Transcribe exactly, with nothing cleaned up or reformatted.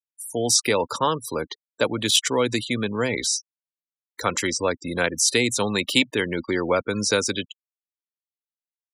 full-scale conflict that would destroy the human race. Countries like the United States only keep their nuclear weapons as a